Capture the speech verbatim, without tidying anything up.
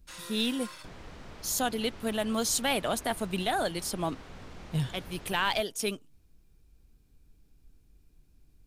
hele, så er det lidt på en eller anden måde svagt. Også derfor, vi lader lidt som om, ja. At vi klarer alting.